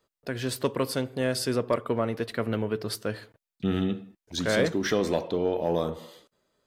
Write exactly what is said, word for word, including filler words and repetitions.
Takže stoprocentně jsi zaparkovaný teďka v nemovitostech. Mm-hmm. Říct okay. jsem zkoušel zlato, ale